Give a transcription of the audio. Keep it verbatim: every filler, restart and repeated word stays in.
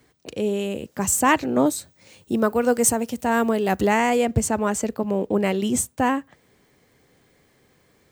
eh, casarnos. Y me acuerdo que esa vez que estábamos en la playa empezamos a hacer como una lista